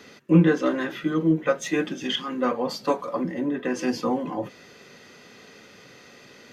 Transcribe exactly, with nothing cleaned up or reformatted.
Unter seiner Führung platzierte sich Hansa Rostock am Ende der Saison auf